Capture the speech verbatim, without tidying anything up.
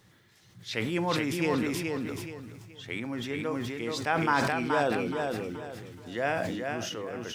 Seguimos, seguimos diciendo, diciendo, seguimos diciendo que está maquillado, ya, ya, incluso el